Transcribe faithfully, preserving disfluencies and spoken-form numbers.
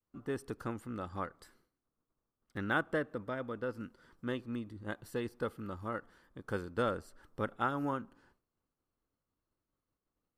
this to come from the heart. And not that the Bible doesn't make me say stuff from the heart, because it does. But I want